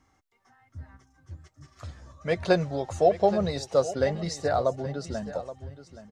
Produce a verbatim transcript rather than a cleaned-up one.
Mecklenburg-Vorpommern ist das ländlichste aller Bundesländer.